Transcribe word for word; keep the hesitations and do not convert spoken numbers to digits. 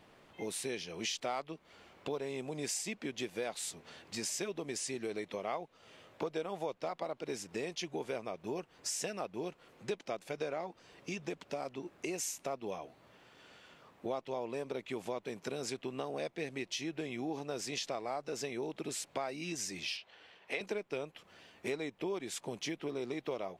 ou seja, o Estado, porém em município diverso de seu domicílio eleitoral, poderão votar para presidente, governador, senador, deputado federal e deputado estadual. O atual lembra que o voto em trânsito não é permitido em urnas instaladas em outros países. Entretanto, eleitores com título eleitoral